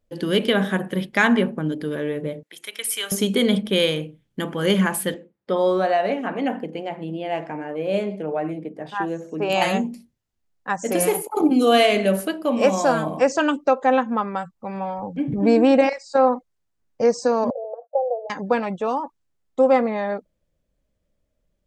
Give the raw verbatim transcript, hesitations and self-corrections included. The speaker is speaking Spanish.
tuve que bajar tres cambios cuando tuve al bebé. Viste que sí o sí tenés que, no podés hacer todo a la vez, a menos que tengas niñera cama adentro o alguien que te ayude full Así es, time. así Entonces es. fue un duelo, fue Eso, como... eso nos toca a las mamás, como Ujú. vivir eso, eso. Bueno, yo tuve a mi bebé